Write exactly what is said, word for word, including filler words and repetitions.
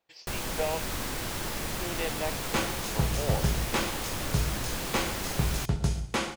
seatbelt. Tune in next week for more.